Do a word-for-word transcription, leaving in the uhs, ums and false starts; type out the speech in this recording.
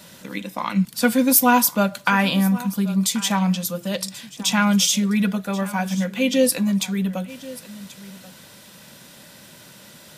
the readathon. So for this last book, I am completing two challenges with it. The challenge to read a book over five hundred pages, and then to read a book